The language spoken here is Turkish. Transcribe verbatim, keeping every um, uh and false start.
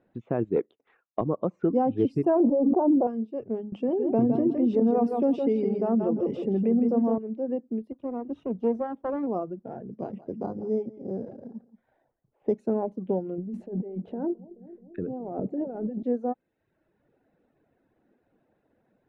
kişisel zevk. Ama asıl Ya rap'in kişisel zevkten bence önce bence bir jenerasyon şeyinden dolayı. Şimdi benim zamanımda rap müzik herhalde şey Ceza falan vardı galiba. İşte ben de e, seksen altı doğumluyum lisedeyken evet. ne vardı? Herhalde Ceza